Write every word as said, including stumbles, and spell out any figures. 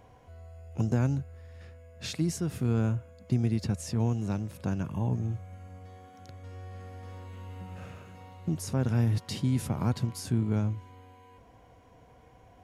Und dann schließe für die Meditation sanft deine Augen. Nimm zwei, drei tiefe Atemzüge.